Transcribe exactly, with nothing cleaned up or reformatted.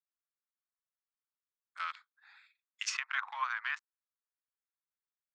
Claro. ¿Y siempre juegos de mesa?